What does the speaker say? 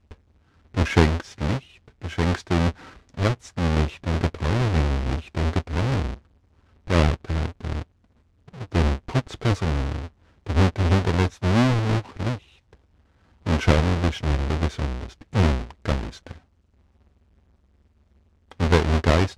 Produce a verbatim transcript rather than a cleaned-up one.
Du schenkst Licht, du schenkst den Ärzten Licht, den Betreuerinnen Licht, den Getrennen, der, der, der, den Putzpersonen, du hinterlässt nur noch Licht und schau mal, wie schnell du gesund bist im Geiste. Und wer im Geist